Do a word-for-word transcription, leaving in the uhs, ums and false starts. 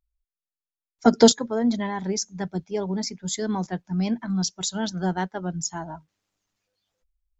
Factors que poden generar risc de patir alguna situació de maltractament en les persones d'edat avançada.